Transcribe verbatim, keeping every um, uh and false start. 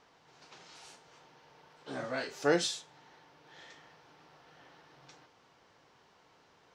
All right, first